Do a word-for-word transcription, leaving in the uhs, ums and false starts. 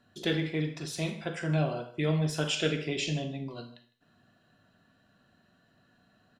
is dedicated to Saint Petronilla, the only such dedication in England.